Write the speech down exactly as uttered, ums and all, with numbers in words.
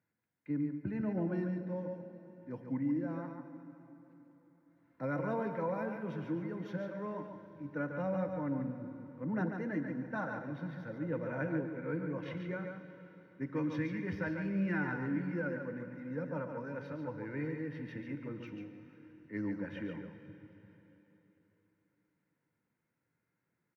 que en pleno momento de oscuridad agarraba el caballo, se subía a un cerro y trataba con, con una antena inventada, no sé si servía para algo, pero él lo hacía, de conseguir esa línea de vida, de conectividad para poder hacer los deberes y seguir con su educación.